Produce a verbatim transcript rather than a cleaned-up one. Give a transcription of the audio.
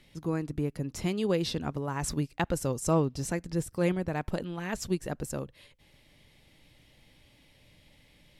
is going to be a continuation of last week's episode. So just like the disclaimer that I put in last week's episode,